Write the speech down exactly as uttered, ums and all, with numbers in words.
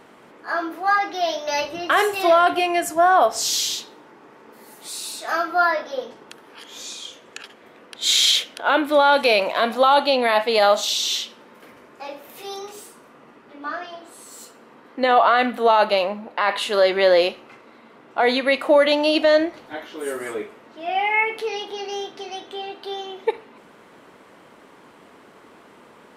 I'm vlogging. I did I'm too. vlogging as well. Shh. Shh. I'm vlogging. Shh. Shh. I'm vlogging. I'm vlogging, Raphael. Shh. I think mommy's. No, I'm vlogging. Actually, really. Are you recording even? Actually, or really? Here, kitty, kitty, kitty, kitty, kitty.